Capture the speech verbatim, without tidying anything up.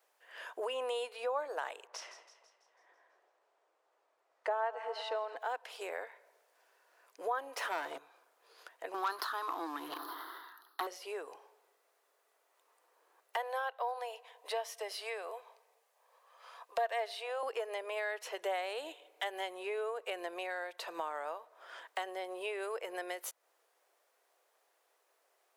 We need your light. God has shown up here one time, and one time only, as you. And not only just as you, but as you in the mirror today, and then you in the mirror tomorrow, and then you in the midst